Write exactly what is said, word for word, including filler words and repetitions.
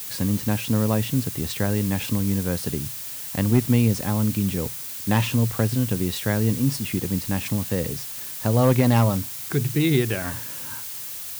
and International Relations at the Australian National University, and with me is Alan Gyngell, National President of the Australian Institute of International Affairs. Hello again, Alan. Good to be here, Darren.